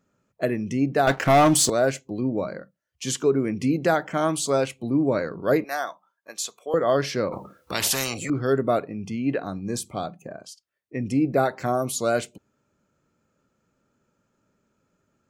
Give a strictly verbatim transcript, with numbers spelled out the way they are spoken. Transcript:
at Indeed.com slash Blue Wire. Just go to Indeed.com slash Blue Wire right now and support our show by saying you heard about Indeed on this podcast. Indeed.com slash